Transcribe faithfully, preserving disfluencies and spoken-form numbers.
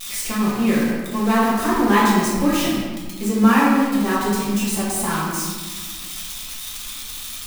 External ear, or rather cartilaginous portion, is admirably adapted to intercept sounds.